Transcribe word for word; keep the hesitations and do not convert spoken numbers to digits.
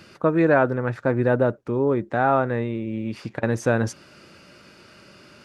ficar virado, né? Mas ficar virado à toa e tal, né? E ficar nessa, nessa